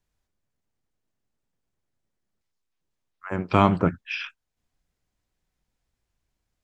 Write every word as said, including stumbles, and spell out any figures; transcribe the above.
تمام، فهمتك.